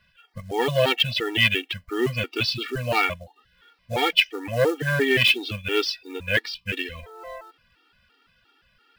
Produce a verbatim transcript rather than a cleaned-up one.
but more launches are needed to prove that this is reliable. Watch for more variations of this in the next video.